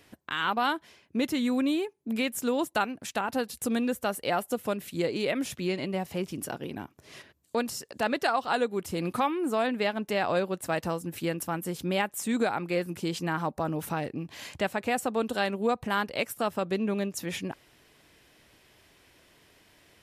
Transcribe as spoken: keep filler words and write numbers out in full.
Aber Mitte Juni geht's los, dann startet zumindest das erste von vier E M-Spielen in der Veltins-Arena. Und damit da auch alle gut hinkommen, sollen während der Euro zwanzig vierundzwanzig mehr Züge am Gelsenkirchener Hauptbahnhof halten. Der Verkehrsverbund Rhein-Ruhr plant extra Verbindungen zwischen